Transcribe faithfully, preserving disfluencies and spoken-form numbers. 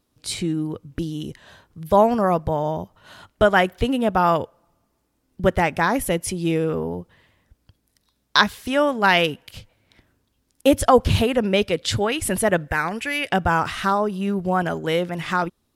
to be vulnerable. But like thinking about what that guy said to you, I feel like it's okay to make a choice and set a boundary about how you want to live and how